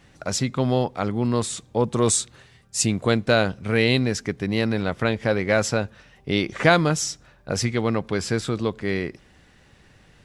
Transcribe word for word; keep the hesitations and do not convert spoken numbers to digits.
así como algunos otros cincuenta rehenes que tenían en la Franja de Gaza eh, Hamas. Así que bueno, pues eso es lo que